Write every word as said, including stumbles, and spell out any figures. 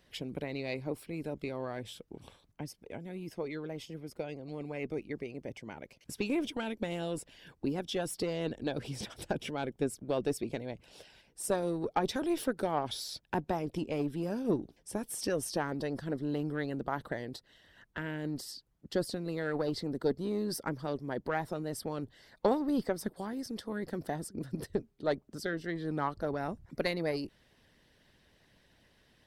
But anyway, hopefully they'll be all right. Ugh, I, I know you thought your relationship was going in one way, but you're being a bit dramatic. Speaking of dramatic males, we have Justin. No, he's not that dramatic this, well, this week anyway. So I totally forgot about the A V O. So that's still standing, kind of lingering in the background. And Justin and Leah are awaiting the good news. I'm holding my breath on this one. All week I was like, why isn't Tori confessing that like the surgery did not go well? But anyway,